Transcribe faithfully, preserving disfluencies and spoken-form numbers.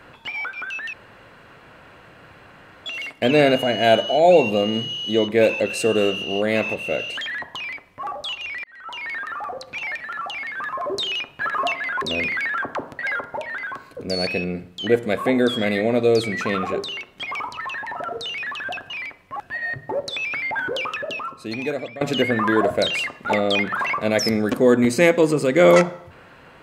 And then if I add all of them, you'll get a sort of ramp effect. And then, and then I can lift my finger from any one of those and change it. So you can get a bunch of different weird effects. Um, and I can record new samples as I go.